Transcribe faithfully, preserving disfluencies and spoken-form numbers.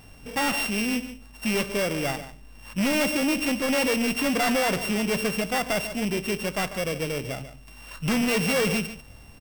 pașii fiecăruia. Nu este nici întuneric, nici umbra morții unde să se poată ascunde cei ce fac fără de legea. Dumnezeu, zice,